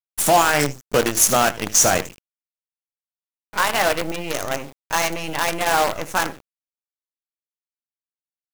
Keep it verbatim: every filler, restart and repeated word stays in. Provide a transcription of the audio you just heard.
fine, but it's not exciting. I know it immediately. I mean, I know if I'm